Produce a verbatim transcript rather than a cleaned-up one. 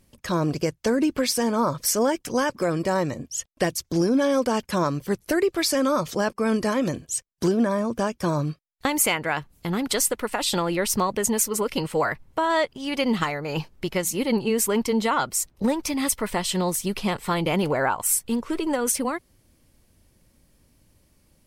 to get thirty percent off select lab-grown diamonds. That's Blue Nile dot com for thirty percent off lab-grown diamonds. Blue Nile dot com. I'm Sandra, and I'm just the professional your small business was looking for. But you didn't hire me because you didn't use LinkedIn Jobs. LinkedIn has professionals you can't find anywhere else, including those who aren't